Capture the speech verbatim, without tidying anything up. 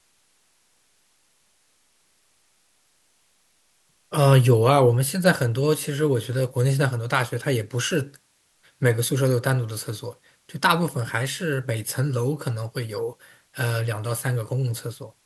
呃，有啊，我们现在很多，其实我觉得国内现在很多大学，它也不是每个宿舍都有单独的厕所，就大部分还是每层楼可能会有呃两到三个公共厕所。